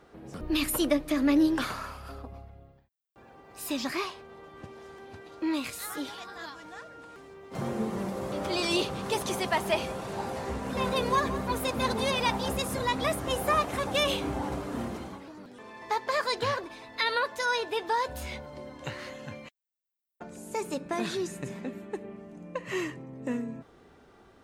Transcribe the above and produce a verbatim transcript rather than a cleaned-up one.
Merci, docteur Manning. Oh. C'est vrai? Merci. Lily, qu'est-ce qui s'est passé? Claire et moi, on s'est perdus et la glissée sur la glace, mais ça a craqué. Papa, regarde, un manteau et des bottes. Ça, c'est pas juste.